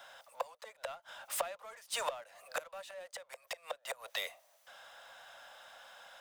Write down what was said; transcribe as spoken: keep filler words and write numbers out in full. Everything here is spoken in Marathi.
बहुतेकदा फायब्रॉइड्सची वाढ गर्भाशयाच्या भिंतींमध्ये होते.